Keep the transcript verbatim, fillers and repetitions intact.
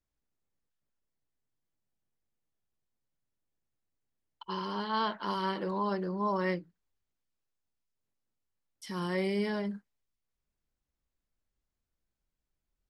À, à đúng rồi, đúng rồi. Trời ơi.